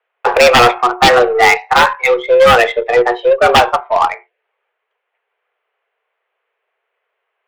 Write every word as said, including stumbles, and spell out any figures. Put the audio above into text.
apriva lo sportello di destra e un signore su trentacinque balza fuori.